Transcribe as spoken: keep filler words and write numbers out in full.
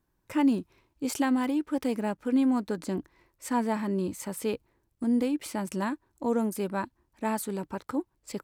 खानि इस्लामारि फोथायग्राफोरनि मददजों शाहजाहाननि सासे उन्दै फिसाज्ला औरंजेबआ राजउलाफादखौ सेख'